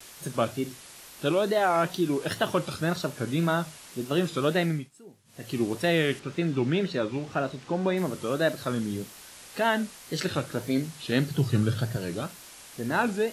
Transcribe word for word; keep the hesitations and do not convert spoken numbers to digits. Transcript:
קצת בעתיד, אתה לא יודע כאילו איך אתה יכול לתכנן עכשיו קדימה לדברים שאתה לא יודע אם הם יצאו. אתה כאילו רוצה קלפים דומים שיעזרו לך לעשות קומבואים, אבל אתה לא יודע בכלל אם יהיו. כאן יש לך קלפים שהם פתוחים לך כרגע, ומעל זה